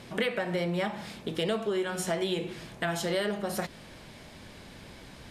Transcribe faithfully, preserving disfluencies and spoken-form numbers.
prepandemia y que no pudieron salir la mayoría de los pasajeros